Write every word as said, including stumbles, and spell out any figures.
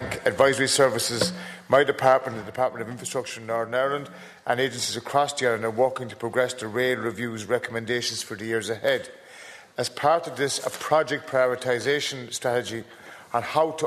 Advisory services, my department, the Department of Infrastructure in Northern Ireland, and agencies across the island are working to progress the rail review's recommendations for the years ahead. As part of this, a project prioritisation strategy on how to